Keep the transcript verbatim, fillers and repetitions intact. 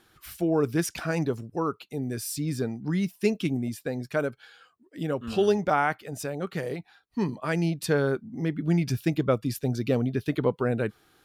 for this kind of work in this season, rethinking these things, kind of, you know, mm. pulling back and saying, okay, hmm, I need to, maybe we need to think about these things again. We need to think about brand